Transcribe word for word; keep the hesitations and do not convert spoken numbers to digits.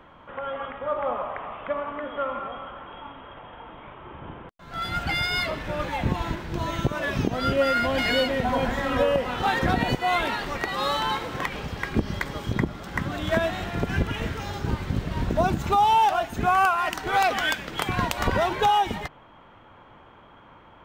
One score! One score! That's good! Well done!